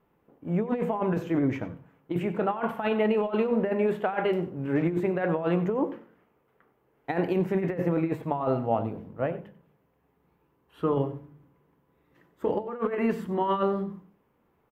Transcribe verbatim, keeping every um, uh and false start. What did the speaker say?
uniform distribution. If you cannot find any volume, then you start in reducing that volume to an infinitesimally small volume, right? So, so over a very small